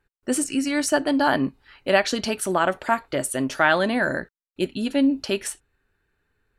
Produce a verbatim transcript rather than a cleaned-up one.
This is easier said than done. It actually takes a lot of practice and trial and error. It even takes